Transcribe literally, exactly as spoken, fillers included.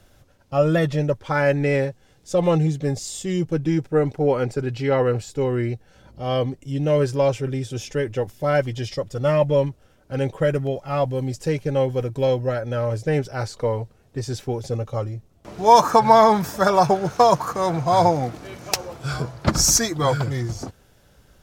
a legend, a pioneer, someone who's been super duper important to the G R M story. Um, you know, his last release was Straight Drop five. He just dropped an album, an incredible album. He's taking over the globe right now. His name's Asko. This is Thoughts on a Cully. Welcome home, fella. Welcome home. Seatbelt, please.